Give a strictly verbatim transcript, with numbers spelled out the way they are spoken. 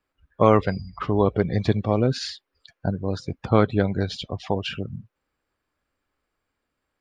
Irwin grew up in Indianapolis and was the third youngest of four children.